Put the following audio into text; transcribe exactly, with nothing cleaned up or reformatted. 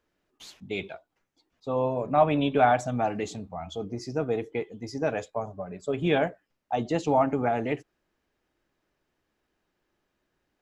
data. So now we need to add some validation points. So this is the verification, this is the response body. So here I just want to validate